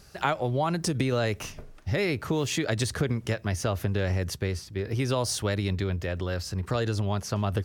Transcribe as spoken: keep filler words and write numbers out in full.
I wanted to be like, hey, cool shoot. I just couldn't get myself into a headspace to be. He's all sweaty and doing deadlifts, and he probably doesn't want some other